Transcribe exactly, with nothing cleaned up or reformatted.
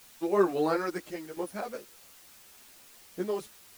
the Lord will enter the kingdom of heaven. In those